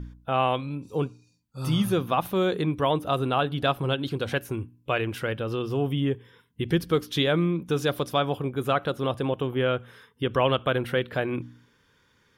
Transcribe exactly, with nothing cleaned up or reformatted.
Ähm, und oh. diese Waffe in Browns Arsenal, die darf man halt nicht unterschätzen bei dem Trade. Also so wie, wie Pittsburghs G M das ja vor zwei Wochen gesagt hat, so nach dem Motto, wir hier Brown hat bei dem Trade keinen